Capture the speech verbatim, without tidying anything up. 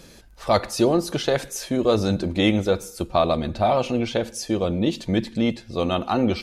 Fraktionsgeschäftsführer sind im Gegensatz zu parlamentarischen Geschäftsführern nicht Mitglied, sondern angestellt.